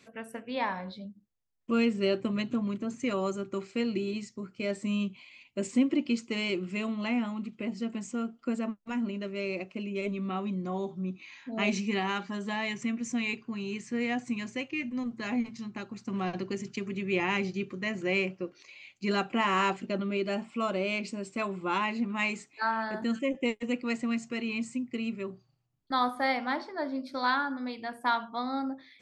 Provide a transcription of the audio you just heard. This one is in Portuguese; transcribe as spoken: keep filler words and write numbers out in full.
para essa viagem. Pois é, eu também estou muito ansiosa, estou feliz, porque assim, eu sempre quis ter, ver um leão de perto, já pensou que coisa mais linda, ver aquele animal enorme, as É. girafas, ah, eu sempre sonhei com isso, e assim, eu sei que não, tá- a gente não está acostumado com esse tipo de viagem, de ir para o deserto, de ir lá para a África, no meio da floresta selvagem, mas eu Ah, tenho certeza que vai ser uma experiência incrível. nossa, é, imagina a gente lá no meio da savana.